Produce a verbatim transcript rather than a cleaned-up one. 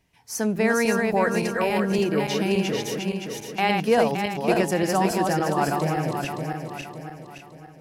Some very important and needed changes, and guilt because it has also done a lot of damage.